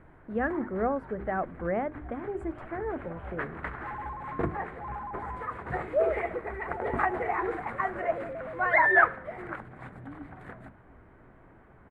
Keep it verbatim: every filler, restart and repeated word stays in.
Young girls without bread, that is a terrible thing.